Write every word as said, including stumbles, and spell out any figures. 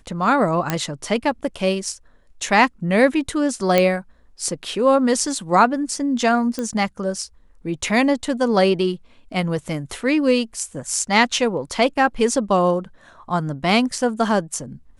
Tomorrow I shall take up the case, track Nervy to his lair, secure Missus Robinson Jones's necklace, return it to the lady, and within three weeks the snatcher will take up his abode on the banks of the Hudson,